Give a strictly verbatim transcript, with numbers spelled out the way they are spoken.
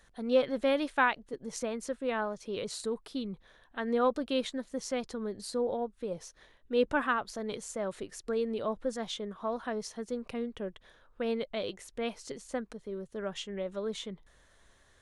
and yet the very fact that the sense of reality is so keen and the obligation of the settlement so obvious may perhaps in itself explain the opposition Hull House has encountered when it expressed its sympathy with the Russian Revolution.